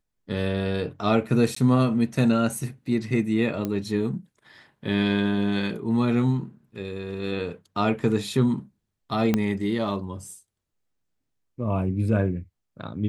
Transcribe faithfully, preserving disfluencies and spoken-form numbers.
Ee, arkadaşıma mütenasip bir hediye alacağım. Ee, umarım e, arkadaşım aynı hediyeyi almaz. Vay güzeldi.